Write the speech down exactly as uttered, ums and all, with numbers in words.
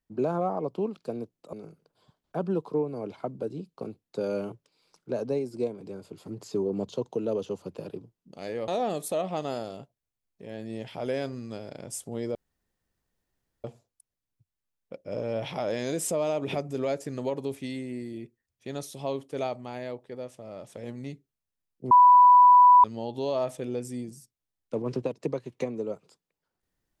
قبلها بقى على طول كانت قبل كورونا والحبة دي كنت آه، لا دايس جامد يعني في الفانتسي والماتشات كلها بشوفها تقريبا. ايوه انا بصراحه انا يعني حاليا آه، اسمه ايه ده آه، ح- يعني لسه بلعب لحد دلوقتي، ان برضه في في ناس صحابي بتلعب معايا وكده، فا- فاهمني الموضوع في اللذيذ. طب وانت ترتيبك الكام دلوقتي؟